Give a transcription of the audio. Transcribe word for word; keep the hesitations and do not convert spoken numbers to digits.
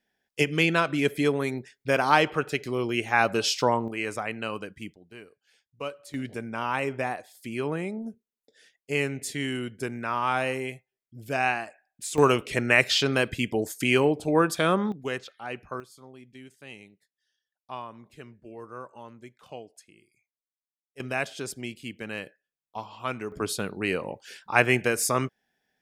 It may not be a feeling that I particularly have as strongly as I know that people do. But to deny that feeling and to deny that sort of connection that people feel towards him, which I personally do think um, can border on the culty. And that's just me keeping it one hundred percent real. I think that some